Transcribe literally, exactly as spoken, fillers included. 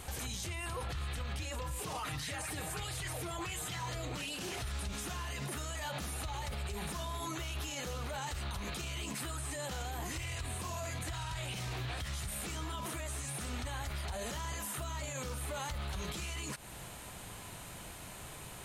You don't give a fuck, just the voices from inside of me. Don't try to put up a fight, it won't make it alright. I'm getting closer, live or die. You feel my presence tonight, I light a fire of fright. I'm getting